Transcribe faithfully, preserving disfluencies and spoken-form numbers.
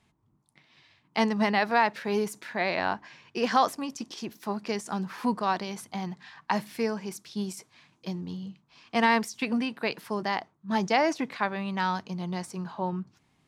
And whenever I pray this prayer, it helps me to keep focused on who God is, and I feel his peace in me. And I am extremely grateful that my dad is recovering now in a nursing home.